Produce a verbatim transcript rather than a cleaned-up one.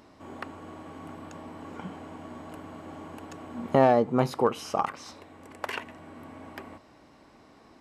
Yeah, my score sucks.